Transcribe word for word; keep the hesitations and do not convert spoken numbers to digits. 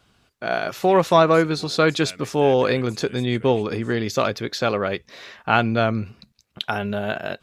uh, four or five overs or so just before England took the new ball that he really started to accelerate. And um, and uh,